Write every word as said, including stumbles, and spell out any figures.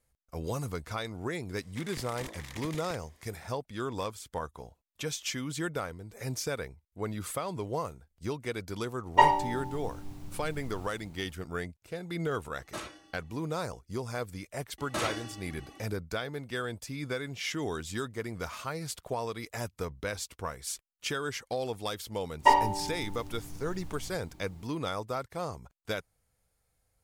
A one-of-a-kind ring that you design at Blue Nile can help your love sparkle. Just choose your diamond and setting. When you've found the one, you'll get it delivered right to your door. Finding the right engagement ring can be nerve-wracking. At Blue Nile, you'll have the expert guidance needed and a diamond guarantee that ensures you're getting the highest quality at the best price. Cherish all of life's moments and save up to thirty percent at Blue Nile dot com. That's